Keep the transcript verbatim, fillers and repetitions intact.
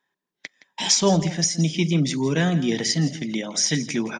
Ḥṣu d ifassen-ik i d imezwura i d-yersen fell-i, sel-d lewḥuc.